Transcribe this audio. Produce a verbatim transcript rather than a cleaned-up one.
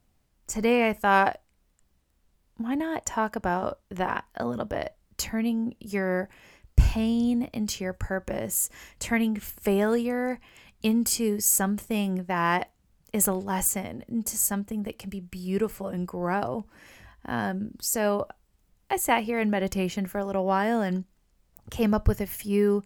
today I thought, why not talk about that a little bit? Turning your pain into your purpose, turning failure into something that is a lesson, into something that can be beautiful and grow. Um, so I sat here in meditation for a little while and came up with a few